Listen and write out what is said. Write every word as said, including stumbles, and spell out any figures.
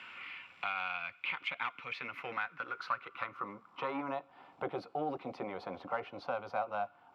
uh, capture output in a format that looks like it came from JUnit, because all the continuous integration servers out there